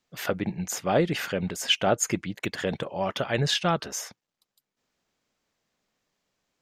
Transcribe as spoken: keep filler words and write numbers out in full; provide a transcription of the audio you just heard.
verbinden zwei durch fremdes Staatsgebiet getrennte Orte eines Staates.